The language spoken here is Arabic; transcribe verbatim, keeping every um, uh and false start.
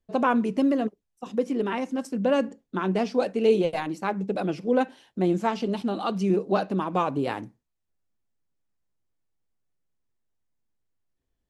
طبعا بيتم لما صاحبتي اللي معايا في نفس البلد ما عندهاش وقت ليا، يعني ساعات بتبقى مشغولة، ما ينفعش ان احنا نقضي وقت مع بعض يعني.